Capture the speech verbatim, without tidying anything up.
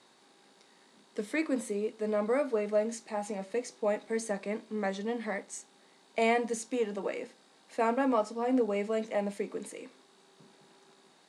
The frequency, the number of wavelengths passing a fixed point per second, measured in hertz, and the speed of the wave, found by multiplying the wavelength and the frequency.